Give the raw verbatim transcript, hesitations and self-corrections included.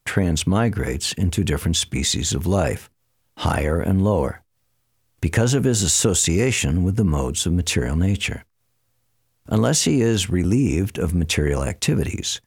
transmigrates into different species of life, higher and lower, because of his association with the modes of material nature. Unless he is relieved of material activities,